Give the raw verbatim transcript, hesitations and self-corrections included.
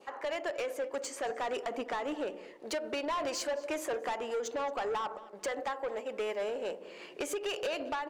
बात करें तो ऐसे कुछ सरकारी अधिकारी हैं जो बिना रिश्वत के सरकारी योजनाओं का लाभ जनता को नहीं दे रहे हैं। इसी की एक बार